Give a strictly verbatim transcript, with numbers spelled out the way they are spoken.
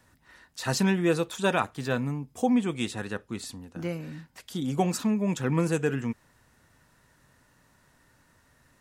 자신을 위해서 투자를 아끼지 않는 포미족이 자리 잡고 있습니다. 네. 특히 이공삼공 젊은 세대를 중